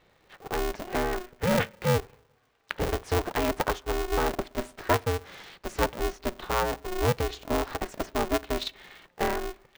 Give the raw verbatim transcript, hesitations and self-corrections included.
Und äh, in Bezug jetzt auch schon mal auf das Treffen, das hat uns total ermutigt auch. Es, es war wirklich äh,